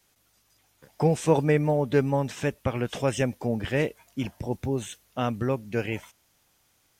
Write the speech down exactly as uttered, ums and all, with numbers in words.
Conformément aux demandes faites par le troisième congrès, il propose un bloc de réformes.